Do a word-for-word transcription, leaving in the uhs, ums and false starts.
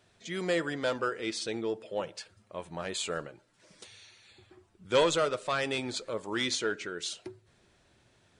You may remember a single point of my sermon. Those are the findings of researchers